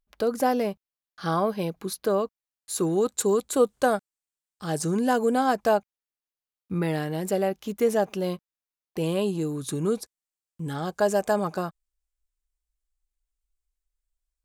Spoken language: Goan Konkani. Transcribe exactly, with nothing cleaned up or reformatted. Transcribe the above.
सप्तक जालें हांव हें पुस्तक सोद सोद सोदतां, आजून लागुना हाताक. मेळना जाल्यार कितें जातलें तें येवजूनच नाका जाता म्हाका.